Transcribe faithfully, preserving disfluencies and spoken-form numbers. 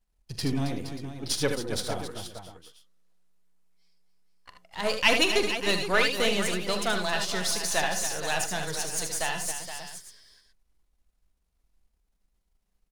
to two ninety, which is different discounts. I, I think the, the great thing is we built on last year's success, or last Congress's success.